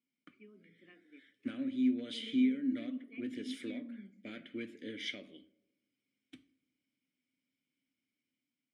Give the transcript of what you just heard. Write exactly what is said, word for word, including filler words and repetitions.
Now he was here not with his flock, but with a shovel.